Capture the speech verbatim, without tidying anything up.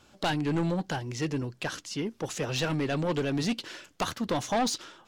de nos montagnes et de nos quartiers pour faire germer l'amour de la musique partout en France.